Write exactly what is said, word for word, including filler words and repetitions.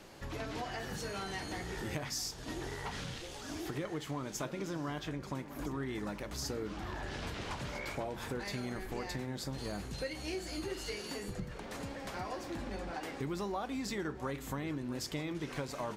You have a whole episode on that, practically. Yes. Forget which one. It's. I think it's in Ratchet and Clank three, like episode twelve, thirteen, or fourteen yeah. or something. Yeah. But it is interesting because how else would you know about it? It was a lot easier to break frame in this game because our